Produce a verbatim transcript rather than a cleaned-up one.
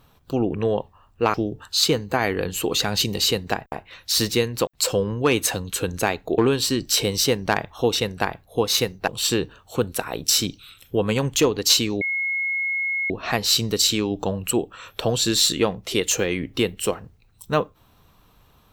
布鲁诺拉出现代人所相信的现代，时间总从未曾存在过，无论是前现代、后现代或现代，是混杂一气。我们用旧的器物和新的器物工作，同时使用铁锤与电钻。那